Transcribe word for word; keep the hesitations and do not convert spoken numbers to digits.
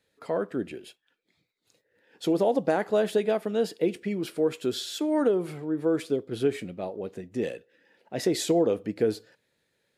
cartridges. So with all the backlash they got from this, H P was forced to sort of reverse their position about what they did. I say sort of because